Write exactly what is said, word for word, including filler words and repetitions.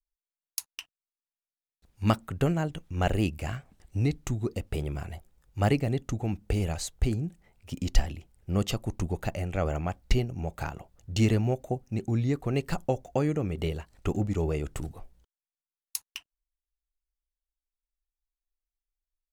McDonald Mariga ne tugo e piny mane? Mariga ne tugo mpira Spain gi Italy. Nochako tugo ka en rawera matin mokalo. Diere moko ne olieko ni ka ok oyudo midila to obiro weyo tugo.